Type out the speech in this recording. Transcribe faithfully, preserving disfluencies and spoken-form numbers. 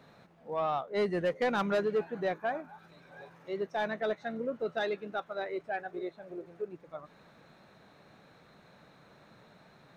Wow, এই যে দেখেন আমরা যদি একটু দেখাই, এই যে চায়না কালেকশন গুলো, তো চাইলে কিন্তু আপনারা এই চায়না ভেরিয়েশন গুলো কিন্তু নিতে পারবেন।